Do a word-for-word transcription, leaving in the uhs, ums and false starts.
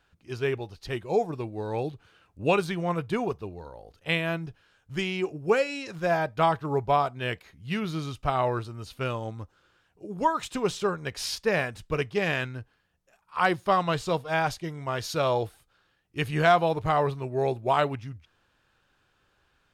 is able to take over the world, what does he want to do with the world? And the way that Doctor Robotnik uses his powers in this film works to a certain extent, but again, I found myself asking myself, if you have all the powers in the world, why would you